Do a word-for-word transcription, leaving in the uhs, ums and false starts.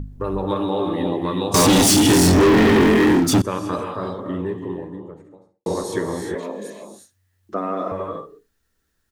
Ben, normalement, oui, normalement, si, si j'ai une petite incliné, comme on dit, ben, je pense, rassurant. Ben,